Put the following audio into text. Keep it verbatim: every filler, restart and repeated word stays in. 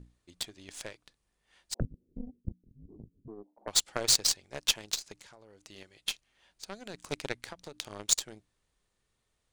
to the effect. So cross-processing, that changes the color of the image. So I'm going to click it a couple of times to